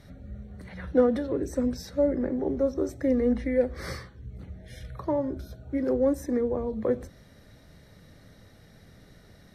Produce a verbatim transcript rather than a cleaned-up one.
I don't know, I just want to say I'm sorry. My mom does not stay in Nigeria. She comes, you know, once in a while, but